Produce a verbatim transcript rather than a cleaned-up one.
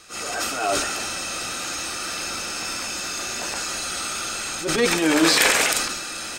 The big news